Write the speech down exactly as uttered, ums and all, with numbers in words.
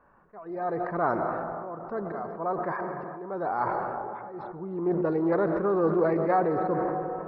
ka ciyaari karaan hortagga falalka xadgudubnimada ah waxa isugu yimid dhalinyaro tiradoodu ay gaadhayso